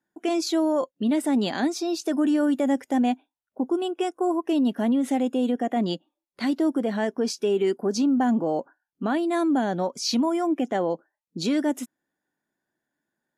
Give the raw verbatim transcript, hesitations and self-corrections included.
保険証を皆さんに安心してご利用いただくため、国民健康保険に加入されている方に、台東区で把握している個人番号、マイナンバーの下よん桁をじゅうがつ